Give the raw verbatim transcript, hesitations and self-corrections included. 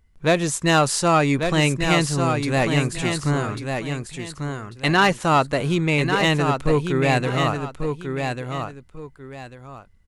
I just now saw you playing pantaloon to that youngster's clown, to that youngster's clown, and I thought that he made the end of the poker rather hot.